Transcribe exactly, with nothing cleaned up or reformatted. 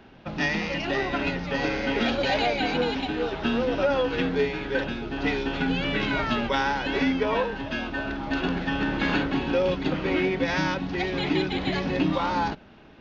And dance, dance, dance. Love me, baby, till you reach wide. There you go. Love you, baby, I'll tell you the reason why.